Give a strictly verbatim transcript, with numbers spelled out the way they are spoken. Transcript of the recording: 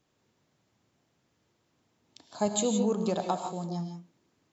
хочу бургер афоня